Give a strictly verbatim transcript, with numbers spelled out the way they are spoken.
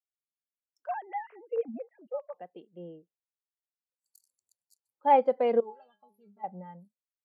ก็ได้พี่อย่างนี้ทำตัวปกติดีใครจะไปรู้ล่ะว่าเขาคิดแบบนั้น